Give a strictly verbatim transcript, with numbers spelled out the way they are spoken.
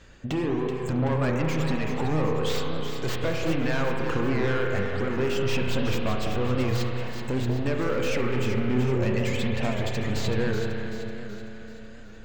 Dude, the more my interest in it grows, especially now with the career and relationships and responsibilities. There's never a shortage of new and interesting topics to consider.